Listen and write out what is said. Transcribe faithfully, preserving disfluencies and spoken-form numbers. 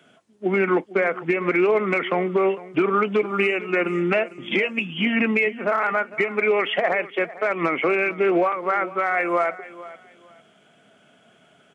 Uyurlukta demiryol soňda dürlü dürlü yerlerinde jemi yirmi yedi tane demiryol şäher çetlerle şo ýerde wagzay var.